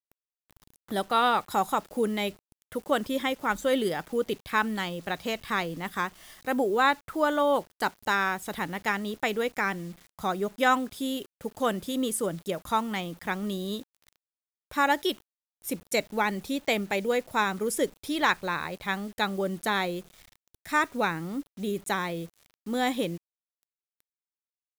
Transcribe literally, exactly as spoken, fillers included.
แล้วก็ขอขอบคุณในทุกคนที่ให้ความช่วยเหลือผู้ติดถ้ำในประเทศไทยนะคะระบุว่าทั่วโลกจับตาสถานการณ์นี้ไปด้วยกันขอยกย่องที่ทุกคนที่มีส่วนเกี่ยวข้องในครั้งนี้ภารกิจสิบเจ็ดวันที่เต็มไปด้วยความรู้สึกที่หลากหลายทั้งกังวลใจคาดหวังดีใจเมื่อเห็น